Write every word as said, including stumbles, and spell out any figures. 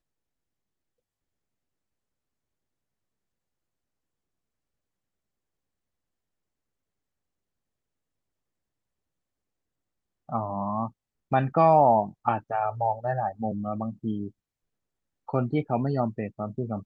อ๋อมันก็อาจจะมองได้หลายมุมนะบางทีคนที่เขาไม่ยอมเปลี่ยนความคิดของ